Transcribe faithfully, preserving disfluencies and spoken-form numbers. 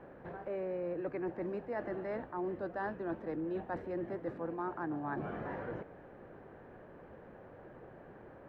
eh, lo que nos permite atender a un total de unos tres mil pacientes de forma anual.